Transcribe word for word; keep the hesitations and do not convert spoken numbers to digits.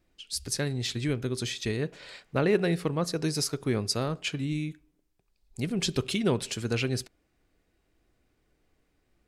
specjalnie nie śledziłem tego, co się dzieje, no ale jedna informacja dość zaskakująca, czyli nie wiem, czy to keynote, czy wydarzenie